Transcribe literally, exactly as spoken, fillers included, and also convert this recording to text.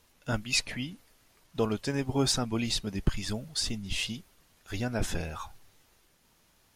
Un biscuit, dans le ténébreux symbolisme des prisons, signifie: rien à faire.